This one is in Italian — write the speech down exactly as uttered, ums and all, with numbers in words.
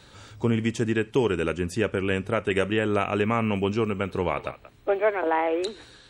Con il vice direttore dell'Agenzia per le Entrate Gabriella Alemanno. Buongiorno e ben trovata. Buongiorno a lei.